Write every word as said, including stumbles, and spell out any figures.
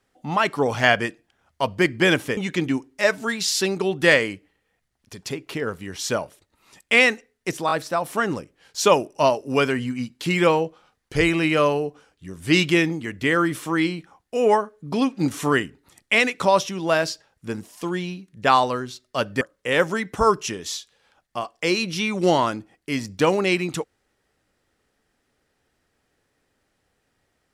micro habit, a big benefit you can do every single day to take care of yourself. And it's lifestyle friendly. So uh, whether you eat keto, paleo, you're vegan, you're dairy free, or gluten free, and it costs you less than three dollars a day. Every purchase, uh, A G one is donating to